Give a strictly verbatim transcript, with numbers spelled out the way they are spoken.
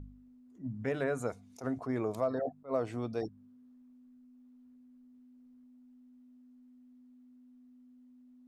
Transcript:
Beleza, tranquilo. Valeu pela ajuda aí.